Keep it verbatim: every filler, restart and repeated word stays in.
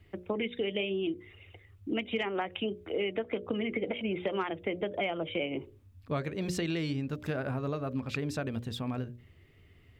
booliisku ay leeyihiin ma jiraan laakiin dadka community-ga dhexdiisa maaragtay dad ayaa la sheegay waa gar imisay leeyihiin dadka hadallada aad maqashay imisa dhimatay Soomaalida